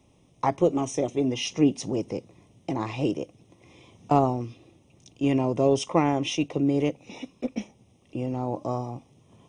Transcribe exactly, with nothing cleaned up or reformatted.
I put myself in the streets with it, and I hate it. Um, you know, those crimes she committed, you know, uh,